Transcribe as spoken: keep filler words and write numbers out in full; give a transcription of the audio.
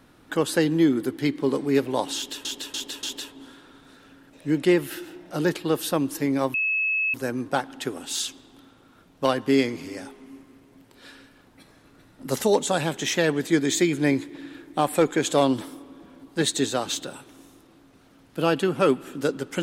because they knew the people that we have lost. You give a little of something of them back to us by being here. The thoughts I have to share with you this evening are focused on this disaster, but I do hope that the